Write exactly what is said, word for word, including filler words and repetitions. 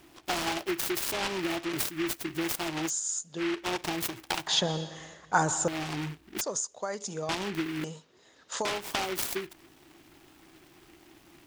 Uh, it's a song that is used to just have us do all kinds of action. As um, this was quite young, the four, five, six